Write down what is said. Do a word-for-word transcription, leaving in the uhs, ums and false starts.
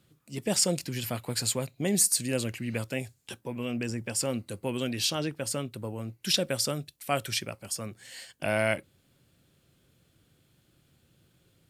Il n'y a personne qui est obligé de faire quoi que ce soit. Même si tu vis dans un club libertin, tu n'as pas besoin de baiser avec personne, tu n'as pas besoin d'échanger avec personne, tu n'as pas besoin de toucher à personne puis de te faire toucher par personne. Euh,